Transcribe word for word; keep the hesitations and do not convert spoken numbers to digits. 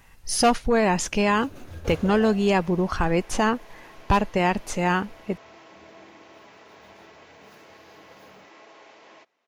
Software askea, teknologia burujabetza, parte hartzea eta